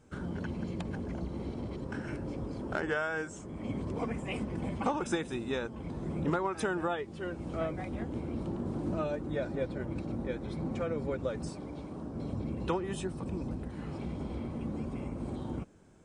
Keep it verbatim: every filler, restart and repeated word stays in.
Hi guys. Public safety. Public safety, yeah. You might want to turn right. Turn um, right here? Uh, yeah, yeah, turn. Yeah, just try to avoid lights. Don't use your fucking blinker.